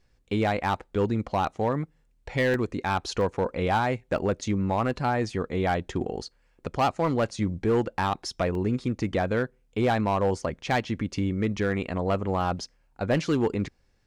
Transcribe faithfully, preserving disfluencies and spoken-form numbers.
A I app building platform paired with the App Store for A I that lets you monetize your A I tools. The platform lets you build apps by linking together A I models like ChatGPT, Midjourney, and eleven labs. Eventually will integrate